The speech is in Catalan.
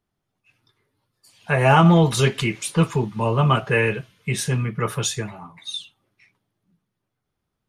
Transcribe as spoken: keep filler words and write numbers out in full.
Hi ha molts equips de futbol amateur i semiprofessionals.